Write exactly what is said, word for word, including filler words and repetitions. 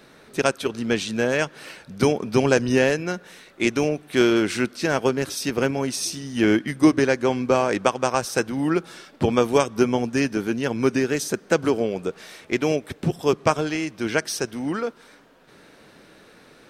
littérature de l'imaginaire, dont, dont la mienne. Et donc, euh, je tiens à remercier vraiment ici euh, Hugo Bellagamba et Barbara Sadoul pour m'avoir demandé de venir modérer cette table ronde. Et donc, pour parler de Jacques Sadoul,